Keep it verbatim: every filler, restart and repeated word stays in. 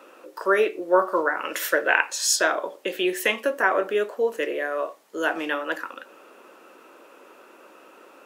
great workaround for that. So if you think that that would be a cool video, let me know in the comments.